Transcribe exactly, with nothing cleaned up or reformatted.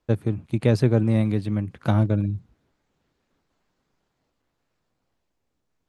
या फिर कि कैसे करनी है एंगेजमेंट, कहाँ करनी है?